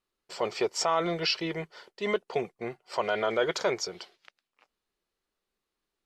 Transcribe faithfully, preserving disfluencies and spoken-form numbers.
von vier Zahlen geschrieben, die mit Punkten voneinander getrennt sind.